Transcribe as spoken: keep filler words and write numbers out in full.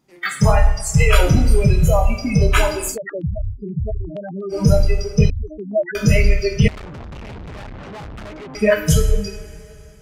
It was right still, who would have thought he'd be the one that set the when I heard him up in the picture, the name of the game. Death tripping the